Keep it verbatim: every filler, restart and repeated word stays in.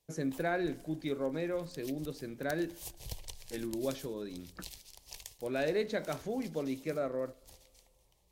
central, el Cuti Romero. Segundo central, el uruguayo Godín. Por la derecha, Cafú y por la izquierda, Roberto